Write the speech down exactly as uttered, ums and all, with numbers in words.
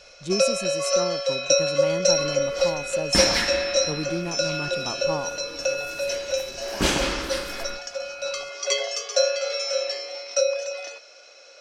Jesus is historical because a man by the name of Paul says so, though we do not know much about Paul.